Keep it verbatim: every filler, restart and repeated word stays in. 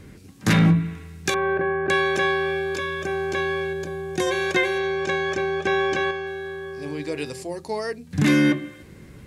And then we go to the four chord.